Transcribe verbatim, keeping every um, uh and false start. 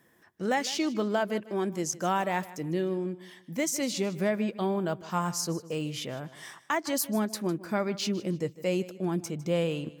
Bless you, beloved, on this God afternoon. This is your very own Apostle Asia. I just want to encourage you in the faith on today.